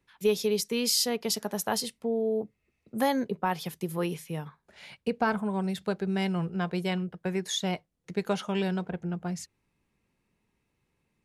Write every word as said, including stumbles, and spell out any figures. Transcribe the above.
διαχειριστείς και σε καταστάσεις που δεν υπάρχει αυτή η βοήθεια. Υπάρχουν γονείς που επιμένουν να πηγαίνουν το παιδί τους σε τυπικό σχολείο ενώ πρέπει να πάει